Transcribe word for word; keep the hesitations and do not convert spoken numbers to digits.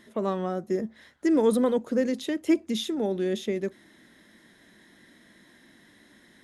falan var diye. Değil mi? O zaman o kraliçe tek dişi mi oluyor şeyde?